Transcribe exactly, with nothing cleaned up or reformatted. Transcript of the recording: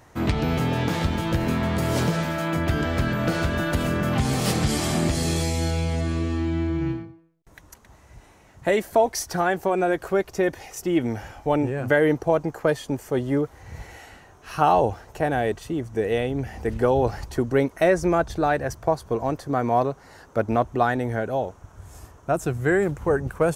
Hey folks, time for another quick tip. Steven, one yeah. very important question for you. How can I achieve the aim, the goal to bring as much light as possible onto my model, but not blinding her at all? That's a very important question.